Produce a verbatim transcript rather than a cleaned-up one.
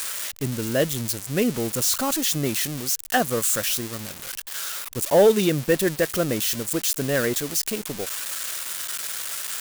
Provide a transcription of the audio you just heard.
In the legends of Mabel, the Scottish nation was ever freshly remembered, with all the embittered declamation of which the narrator was capable.